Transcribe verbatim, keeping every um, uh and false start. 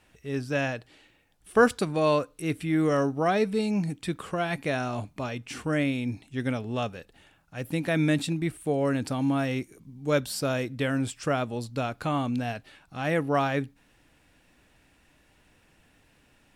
is that, first of all, if you are arriving to Krakow by train, you're going to love it. I think I mentioned before, and it's on my website, darrens travels dot com, that I arrived